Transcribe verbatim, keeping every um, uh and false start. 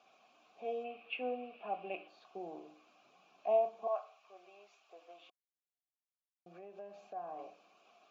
Pei Chun Public School, Airport Police Division, Riverside.